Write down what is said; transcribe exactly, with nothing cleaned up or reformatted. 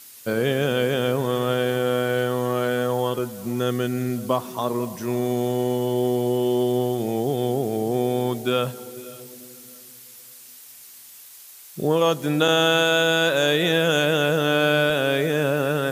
وردنا من بحر جوده وردنا